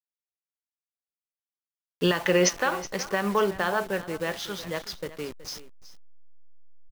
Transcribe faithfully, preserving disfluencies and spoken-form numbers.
La cresta està envoltada per diversos llacs petits.